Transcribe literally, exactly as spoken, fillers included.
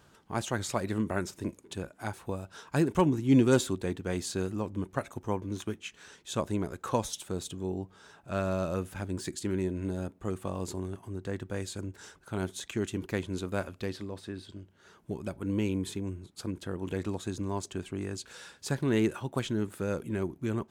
I strike a slightly different balance, I think, to Afua. I think the problem with the universal database, uh, a lot of them are practical problems, which you start thinking about the cost, first of all, uh, of having sixty million uh, profiles on, on the database, and the kind of security implications of that, of data losses and what that would mean. We've seen some terrible data losses in the last two or three years. Secondly, the whole question of, uh, you know, we are not